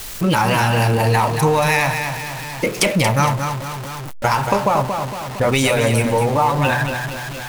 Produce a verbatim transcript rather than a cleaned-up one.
Đúng lại là là là, là ông thua ha, chấp nhận không? Rồi hạnh phúc không? Rồi bây giờ là nhiệm vụ của ông là